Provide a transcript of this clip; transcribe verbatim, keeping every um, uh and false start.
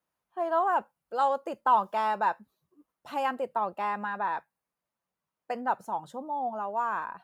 เฮ้ย แล้วแบบเราติดต่อแกแบบ พยายามติดต่อแกมาแบบ เป็นแบบ สอง ชั่วโมงแล้วอะ